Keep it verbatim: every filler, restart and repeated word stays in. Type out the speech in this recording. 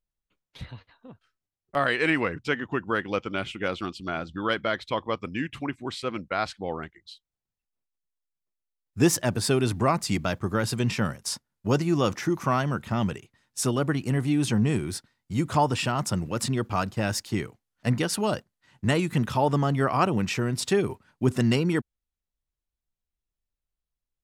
All right, anyway, take a quick break and let the national guys run some ads. Be right back to talk about the new twenty-four seven basketball rankings. This episode is brought to you by Progressive Insurance. Whether you love true crime or comedy, celebrity interviews or news, you call the shots on what's in your podcast queue. And guess what? Now you can call them on your auto insurance too with the Name Your